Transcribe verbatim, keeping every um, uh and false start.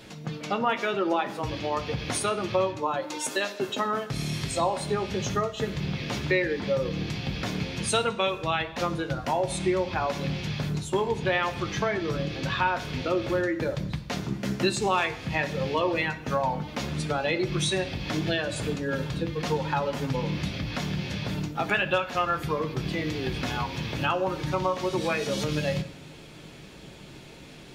Unlike other lights on the market, the Southern Vogue light is theft deterrent, it's all steel construction, very durable. The Southern Vogue light comes in an all steel housing, it swivels down for trailering and to hide from those wary ducks. This light has a low amp draw, it's about eighty percent less than your typical halogen bulbs. I've been a duck hunter for over ten years now, and I wanted to come up with a way to eliminate